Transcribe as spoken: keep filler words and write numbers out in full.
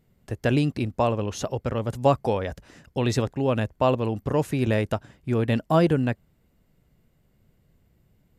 että LinkedIn-palvelussa operoivat vakoojat olisivat luoneet palvelun profiileita, joiden aidon nä-